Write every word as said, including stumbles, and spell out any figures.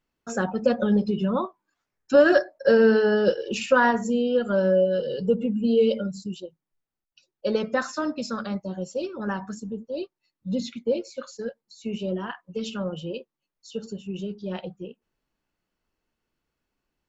ça, peut-être un étudiant peut euh, choisir euh, de publier un sujet. Et les personnes qui sont intéressées ont la possibilité de discuter sur ce sujet-là, d'échanger sur ce sujet qui a été